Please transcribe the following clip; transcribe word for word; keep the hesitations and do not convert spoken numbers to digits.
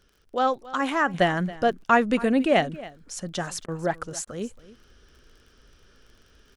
"Well, I had then, but I've begun again," said Jasper recklessly.